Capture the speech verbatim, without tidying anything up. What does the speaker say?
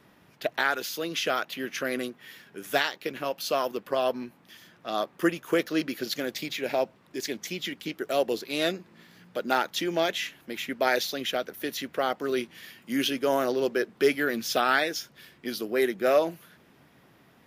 to add a slingshot to your training. That can help solve the problem uh, pretty quickly, because it's going to teach you to help. It's going to teach you to keep your elbows in, but not too much. Make sure you buy a slingshot that fits you properly. Usually going a little bit bigger in size is the way to go.